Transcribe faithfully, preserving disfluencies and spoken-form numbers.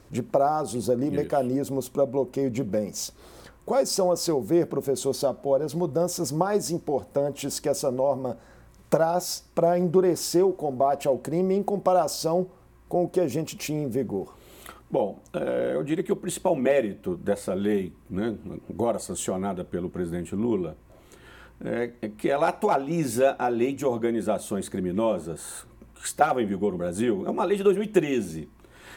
de prazos ali, Isso. mecanismos para bloqueio de bens. Quais são, a seu ver, professor Sapori, as mudanças mais importantes que essa norma traz para endurecer o combate ao crime em comparação com o que a gente tinha em vigor? Bom, eu diria que o principal mérito dessa lei, né, agora sancionada pelo presidente Lula, é que ela atualiza a lei de organizações criminosas que estava em vigor no Brasil. É uma lei de dois mil e treze.